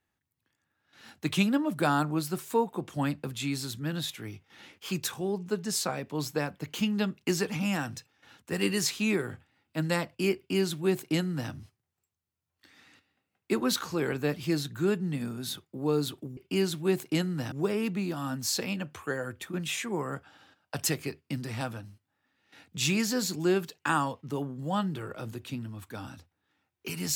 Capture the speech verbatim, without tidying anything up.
The kingdom of God was the focal point of Jesus' ministry. He told the disciples that the kingdom is at hand, that it is here, and that it is within them. It was clear that his good news was is within them, way beyond saying a prayer to ensure a ticket into heaven. Jesus lived out the wonder of the kingdom of God. It is